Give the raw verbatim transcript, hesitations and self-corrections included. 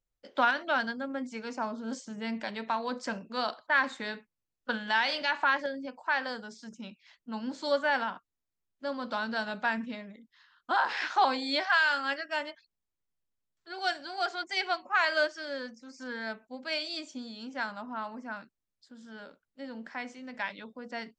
短短的那么几个小时的时间，感觉把我整个大学本来应该发生一些快乐的事情，浓缩在了那么短短的半天里。哎，好遗憾啊！就感觉，如果如果说这份快乐是就是不被疫情影响的话，我想就是那种开心的感觉会在